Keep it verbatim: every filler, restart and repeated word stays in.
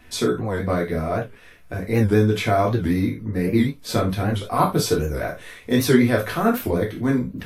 a certain way by God, uh, and then the child to be maybe sometimes opposite of that. And so you have conflict when